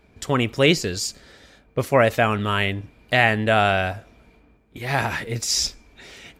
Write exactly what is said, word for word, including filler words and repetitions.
twenty places before I found mine. And uh, yeah, it's